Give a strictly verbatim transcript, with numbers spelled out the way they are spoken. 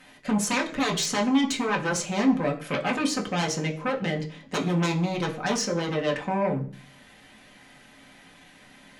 Consult page seventy-two of this handbook for other supplies and equipment that you may need if isolated at home.